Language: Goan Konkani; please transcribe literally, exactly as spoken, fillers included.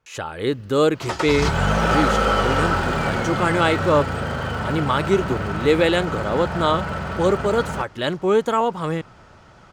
शाळेंत दर खेपे म्हज्या इश्टांकडल्यान भुतांच्यो काणयो आयकप आनी मागीर दोंगुल्लेवेल्यान घरा वतना परपरत फाटल्यान पळयत रावप हावें.